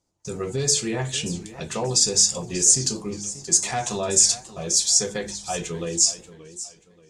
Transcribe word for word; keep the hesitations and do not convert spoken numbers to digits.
The reverse reaction hydrolysis of the acetyl group is catalyzed by a specific hydrolase.